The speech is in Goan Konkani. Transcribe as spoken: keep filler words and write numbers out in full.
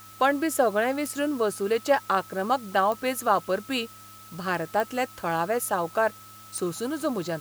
पणबी सगळें विसरून वसुलेचे आक्रमक दावपेच वापरपी भारतांतले थळावे सावकार सोंसूं नजो म्हज्यान.